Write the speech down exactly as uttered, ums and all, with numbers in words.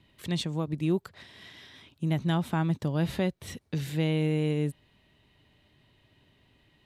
לפני שבוע בדיוק, היא נתנה הופעה מטורפת, ו...